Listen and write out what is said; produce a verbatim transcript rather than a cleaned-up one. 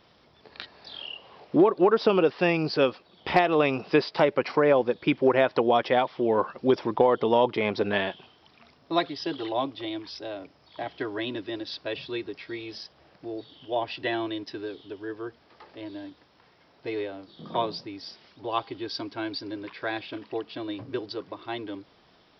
What, what are some of the things of paddling this type of trail that people would have to watch out for with regard to log jams and that? Like you said, the log jams, uh, after a rain event especially, the trees will wash down into the, the river, and uh, they uh, cause these blockages sometimes, and then the trash unfortunately builds up behind them.